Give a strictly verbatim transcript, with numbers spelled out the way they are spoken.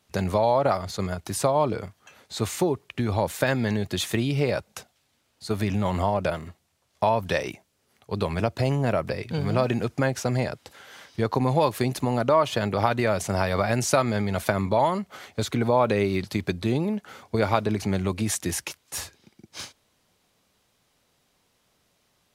en vara som är till salu. Så fort du har fem minuters frihet så vill någon ha den av dig. Och de vill ha pengar av dig. De vill mm. ha din uppmärksamhet. Jag kommer ihåg för inte så många dagar sedan, då hade jag sån här, jag var ensam med mina fem barn. Jag skulle vara där i typ ett dygn och jag hade liksom en logistiskt